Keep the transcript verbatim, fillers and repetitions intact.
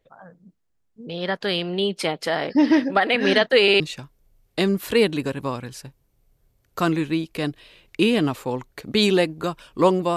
মেয়েরা তো এমনিই চেঁচায়, মানে মেয়েরা তো এ En fredligare varelse kan lyriken ena folk, bilägga, långvariga